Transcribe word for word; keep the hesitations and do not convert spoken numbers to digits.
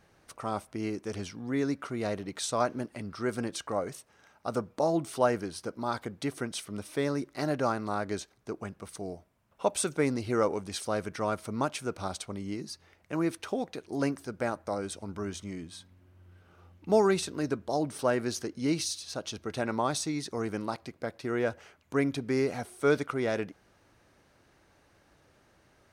of craft beer that has really created excitement and driven its growth are the bold flavours that mark a difference from the fairly anodyne lagers that went before. Hops have been the hero of this flavour drive for much of the past twenty years, and we have talked at length about those on Brews News. More recently, the bold flavours that yeast, such as Brettanomyces or even lactic bacteria, bring to beer have further created